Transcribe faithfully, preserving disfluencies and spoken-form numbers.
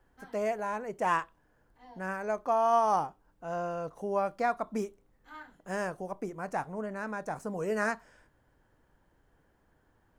สเต๊ะร้านไอจ่านะแล้วก็ครัวแก้วกะปิอ่าครัวกะปิมาจากนู่นเลยนะมาจากสมุยเลยนะ